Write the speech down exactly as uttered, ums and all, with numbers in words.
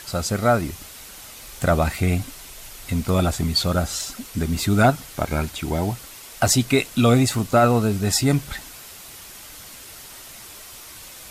hacer radio. Trabajé en todas las emisoras de mi ciudad, Parral, Chihuahua. Así que lo he disfrutado desde siempre.